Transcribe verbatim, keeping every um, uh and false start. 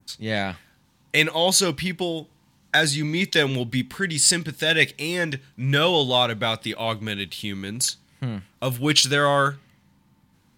Yeah. And also people, as you meet them, will be pretty sympathetic and know a lot about the augmented humans, hmm. of which there are